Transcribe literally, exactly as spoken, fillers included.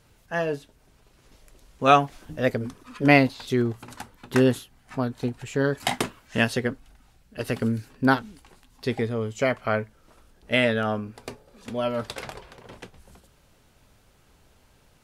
as well as I can manage to do this one thing for sure. And I think I'm, I think I'm not taking it over the tripod and um whatever.